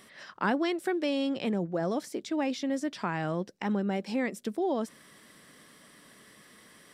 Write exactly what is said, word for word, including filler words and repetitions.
I went from being in a well-off situation as a child, and when my parents divorced,